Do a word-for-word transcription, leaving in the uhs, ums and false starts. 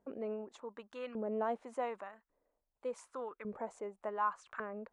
something which will begin when life is over. This thought impresses the last pang.